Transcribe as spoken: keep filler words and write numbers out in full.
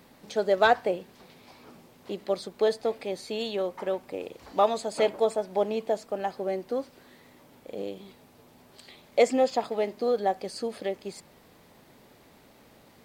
mucho debate. Y por supuesto que sí, yo creo que vamos a hacer cosas bonitas con la juventud. Eh, es nuestra juventud la que sufre quizás